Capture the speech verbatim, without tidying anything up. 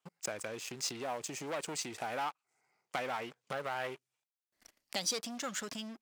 仔仔寻奇要继续外出取材啦，拜拜拜拜。感谢听众收听，